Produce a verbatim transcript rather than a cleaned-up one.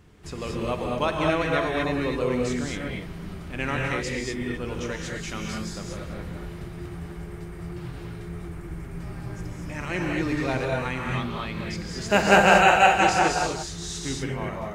to load the level. But, you know, it never went into a loading screen. And in our case, we did the little tricks or chunks and stuff like that. Man, I'm really glad that I'm not lying this, because this, this is so stupid hard.